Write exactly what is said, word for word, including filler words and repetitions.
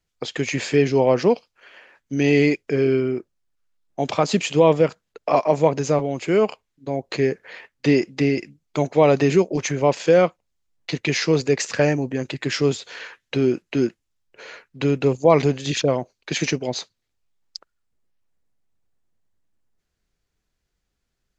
à ce que tu fais jour à jour. Mais euh, en principe, tu dois avoir, a- avoir des aventures, donc, euh, des, des, donc voilà, des jours où tu vas faire quelque chose d'extrême ou bien quelque chose de, de, de, de, voilà, de différent. Qu'est-ce que tu penses?